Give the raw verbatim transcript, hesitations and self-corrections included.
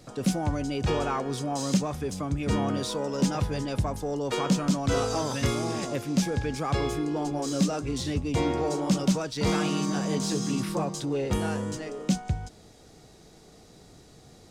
The foreign, they thought I was Warren Buffett. From here on, it's all or nothing. If I fall off, I turn on the oven. If you trip and drop a few long on the luggage, nigga, you roll on a budget. I ain't nothing to be fucked with.